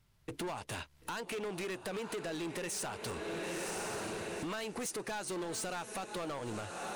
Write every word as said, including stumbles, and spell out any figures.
effettuata, anche non direttamente dall'interessato. Ma in questo caso non sarà affatto anonima.